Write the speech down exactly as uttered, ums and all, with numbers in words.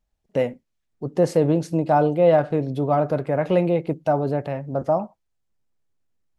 ते उतने सेविंग्स निकाल के या फिर जुगाड़ करके रख लेंगे। कितना बजट है बताओ।